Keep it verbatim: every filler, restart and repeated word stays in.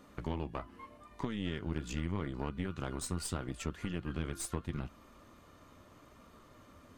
Goluba, koji je uređivao i vodio Dragoslav Savić od hiljadu devetsto